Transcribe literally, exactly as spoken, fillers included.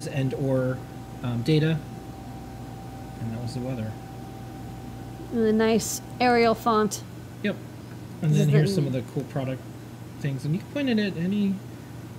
and or um, data, and that was the weather. And a nice Arial font. Yep. And then here's some of the cool product things, and you can point it at any